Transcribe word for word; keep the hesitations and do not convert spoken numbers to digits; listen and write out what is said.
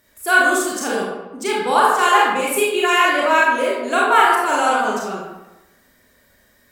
सँ रुष्ट छलहुँ जे बस चालक बेसी किराया लेबाक लेल लम्बा रस्ता लऽ रहल छल।